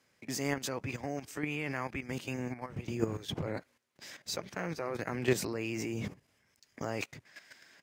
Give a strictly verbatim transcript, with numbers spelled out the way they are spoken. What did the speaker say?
exams, I'll be home free and I'll be making more videos, but sometimes I was, I'm just lazy. Like,